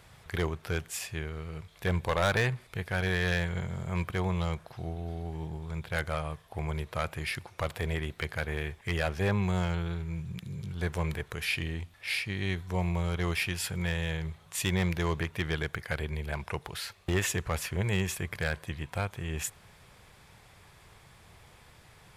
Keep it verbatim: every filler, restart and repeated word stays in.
greutăți temporare pe care împreună cu întreaga comunitate și cu partenerii pe care îi avem le vom depăși și vom reuși să ne ținem de obiectivele pe care ni le-am propus. Este pasiune, este creativitate, este